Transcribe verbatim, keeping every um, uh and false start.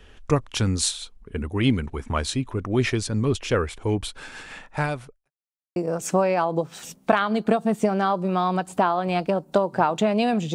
instructions, in agreement with my secret wishes and most cherished hopes, have svoje, alebo správny profesionál by mal mať stále nejakého toho kauča. Ja neviem, že